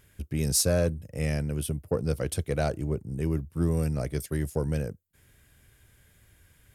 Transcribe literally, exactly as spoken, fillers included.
was being said, and it was important that if I took it out, you wouldn't, it would ruin like a three or four minute